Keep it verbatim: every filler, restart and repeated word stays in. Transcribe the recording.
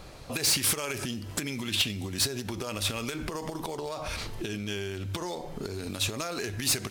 descifrar este intríngulis chingulis. Es diputada nacional del P R O por Córdoba. En el P R O eh, nacional es vicepresidente